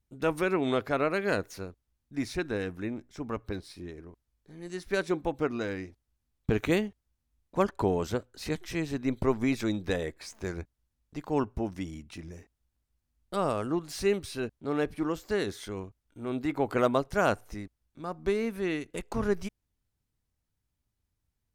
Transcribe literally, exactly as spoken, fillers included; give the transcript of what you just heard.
Davvero una cara ragazza, disse Devlin soprappensiero. Mi dispiace un po' per lei. Perché? Qualcosa si accese d'improvviso in Dexter, di colpo vigile. Ah, Lud Sims non è più lo stesso. Non dico che la maltratti, ma beve e corre di...